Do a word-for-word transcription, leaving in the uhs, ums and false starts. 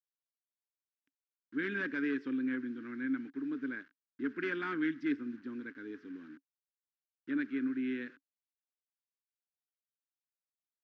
வீழ்ந்த கதையை சொல்லுங்க அப்படின்னு சொன்னோடனே நம்ம குடும்பத்தில் எப்படியெல்லாம் வீழ்ச்சியை சந்திச்சோங்கிற கதையை சொல்லுவாங்க. எனக்கு என்னுடைய